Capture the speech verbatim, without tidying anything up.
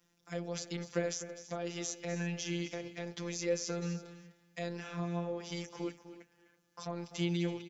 I was impressed by his energy and enthusiasm and how he could continue